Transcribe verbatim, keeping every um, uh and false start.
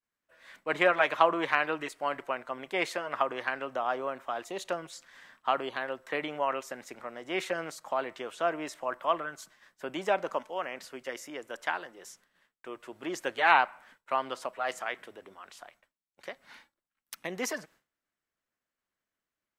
But here, like, how do we handle this point-to-point communication? How do we handle the I O and file systems? How do we handle threading models and synchronizations, quality of service, fault tolerance? So these are the components which I see as the challenges to, to bridge the gap from the supply side to the demand side. Okay, and this is